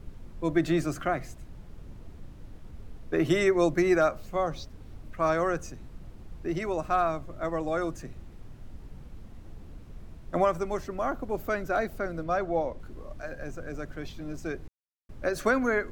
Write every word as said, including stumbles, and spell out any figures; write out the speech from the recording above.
will be Jesus Christ. That he will be that first priority. That he will have our loyalty. And one of the most remarkable things I've found in my walk as, as a Christian is that it's when we're,